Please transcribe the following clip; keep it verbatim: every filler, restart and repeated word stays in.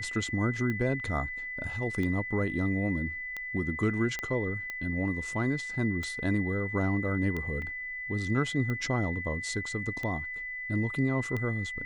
Mistress Marjorie Badcock, a healthy and upright young woman, with a good rich color and one of the finest hen roosts anywhere around our neighborhood, was nursing her child about six of the clock and looking out for her husband.